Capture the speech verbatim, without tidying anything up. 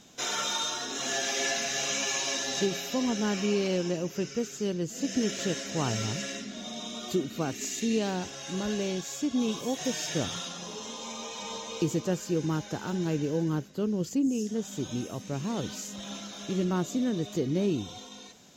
Tu fonga malie le ofepese le signature choir, tu fatsia ma le Sydney Orchestra. I se tasi o mata anga i le o ngā tono Sydney le Sydney Opera House. I le māsina le te nei.